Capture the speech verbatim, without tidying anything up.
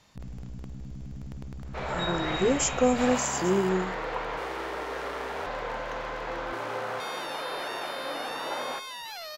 орел и решка в россии.